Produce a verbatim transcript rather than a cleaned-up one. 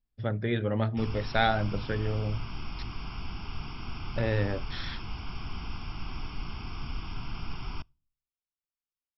infantil, bromas muy pesadas, entonces yo, eh,